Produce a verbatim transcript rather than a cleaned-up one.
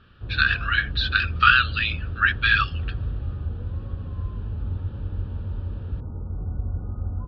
and roots and finally rebuild.